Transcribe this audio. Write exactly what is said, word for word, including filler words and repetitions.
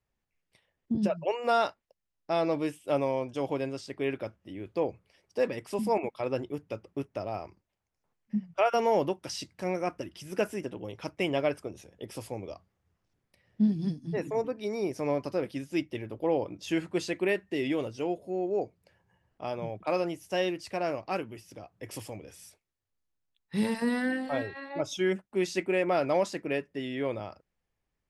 じゃあ、うん。どんな、あの、物質、あの、情報を伝達してくれるかっていうと、例えばエクソうん。ソームを体に打ったと、打ったら、うん。体のどっか疾患があったり、傷がついたところに勝手に流れ着くんですよ、エクソソームが。うん。うん。うで、そのん。時に、その、例えば傷ついているところを修復してくれっていうような情報を、あの、体に伝える力のある物質がエクソソームです。へはい。まあ、え。修復してくれ、まあ、治してくれっていうような